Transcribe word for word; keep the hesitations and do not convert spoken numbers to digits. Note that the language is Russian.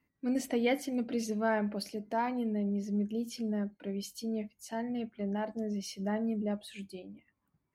Мы настоятельно призываем после Танина незамедлительно провести неофициальные пленарные заседания для обсуждения.